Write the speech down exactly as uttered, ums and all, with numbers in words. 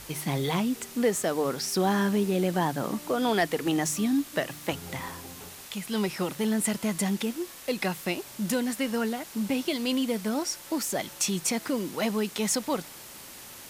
Esa light de sabor suave y elevado, con una terminación perfecta. ¿Qué es lo mejor de lanzarte a Dunkin'? ¿El café? ¿Donas de dólar? ¿Bagel mini de dos? ¿O salchicha con huevo y queso por